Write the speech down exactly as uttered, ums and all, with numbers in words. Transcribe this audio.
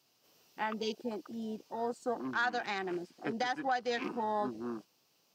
and they can eat also mm-hmm. other animals, and that's why they're called mm-hmm.